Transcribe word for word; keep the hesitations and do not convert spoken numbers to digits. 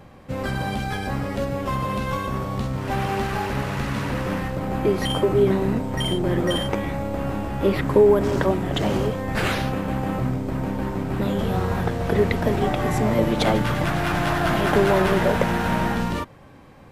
इसको भी हम एम्बर करते हैं। इसको वन हिट होना चाहिए। नहीं यार, क्रिटिकल हिट इसमें भी चाहिए, नहीं तो वन हिट होता है।